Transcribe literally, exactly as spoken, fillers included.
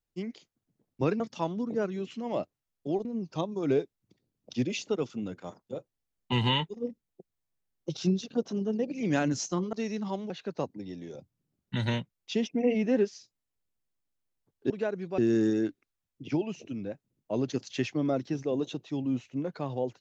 King, Mariner hamburger yiyorsun ama oranın tam böyle giriş tarafında kanka. Hı hı. Bunun ikinci katında ne bileyim yani standart dediğin ham başka tatlı geliyor. Hı hı. Çeşme'ye gideriz. Burger bir bak. Ee, yol üstünde. Alaçatı, Çeşme merkezli Alaçatı yolu üstünde kahvaltı